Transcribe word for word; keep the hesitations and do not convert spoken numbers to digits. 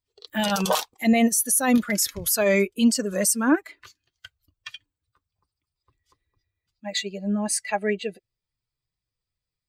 Um, and then it's the same principle. So into the Versamark. Make sure you get a nice coverage of